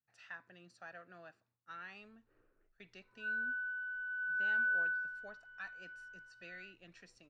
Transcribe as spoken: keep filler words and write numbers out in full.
happening. So I don't know if I'm predicting them or the fourth. I, it's it's very interesting.